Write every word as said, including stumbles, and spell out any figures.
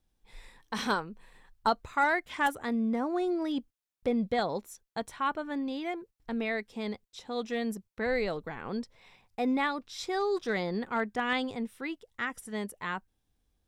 Um, a park has unknowingly been built atop of a Native American children's burial ground, and now children are dying in freak accidents at